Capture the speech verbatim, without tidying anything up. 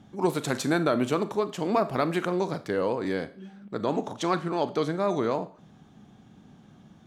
으로서 잘 지낸다면 저는 그건 정말 바람직한 것 같아요. 예, 그러니까 너무 걱정할 필요는 없다고 생각하고요.